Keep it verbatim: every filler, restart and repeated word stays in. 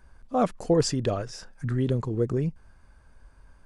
"Of course he does," agreed Uncle Wiggily.